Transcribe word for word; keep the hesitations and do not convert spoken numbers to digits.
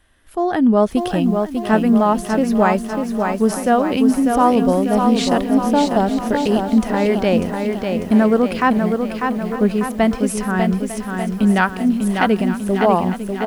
Full and wealthy king, wealthy having king, lost having his wife, his wife was so inconsolable that he shut himself up for eight entire days in a little cabinet, where he spent his time in knocking his head against the wall.